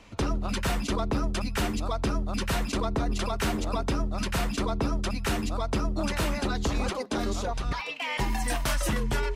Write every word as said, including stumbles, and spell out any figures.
O Renatinho que tá te chamando.